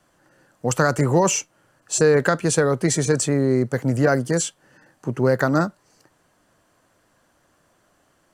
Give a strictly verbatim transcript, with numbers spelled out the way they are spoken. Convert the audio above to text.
Ο στρατηγός, σε κάποιες ερωτήσεις έτσι παιχνιδιάρικες που του έκανα,